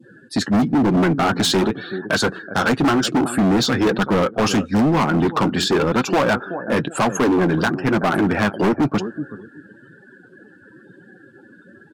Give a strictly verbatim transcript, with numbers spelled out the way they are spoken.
diskrimining, hvor man bare kan sætte. Altså, der er rigtig mange små finesser her, der gør også juraen lidt kompliceret, og der tror jeg, at fagforeningerne langt hen ad vejen vil have ryggen på